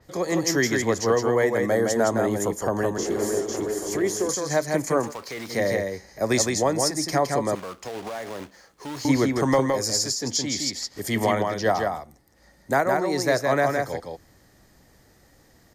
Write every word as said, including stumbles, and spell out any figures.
Intrigue is what drove away the mayor's nominee for permanent chief. Three sources have confirmed for K D K at least one city council member told Ragland who he would promote as assistant chief if he wanted the job. Not only is that unethical,